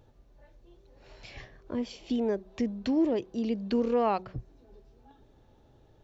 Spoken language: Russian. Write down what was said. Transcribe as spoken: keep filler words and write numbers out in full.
афина ты дура или дурак